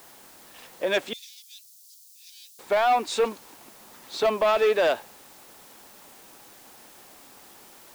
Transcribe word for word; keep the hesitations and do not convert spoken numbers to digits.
And if you found some somebody to